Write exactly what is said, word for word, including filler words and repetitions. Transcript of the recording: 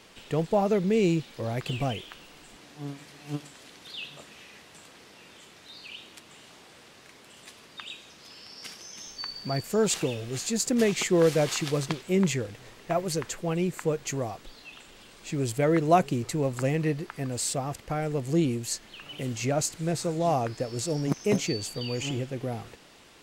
Don't bother me, or I can bite. My first goal was just to make sure that she wasn't injured. That was a twenty foot drop. She was very lucky to have landed in a soft pile of leaves and just miss a log that was only inches from where she hit the ground.